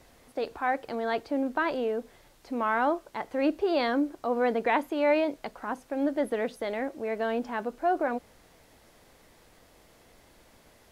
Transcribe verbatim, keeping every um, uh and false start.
State Park, and we'd like to invite you tomorrow at three p m over in the grassy area across from the Visitor Center. We are going to have a program.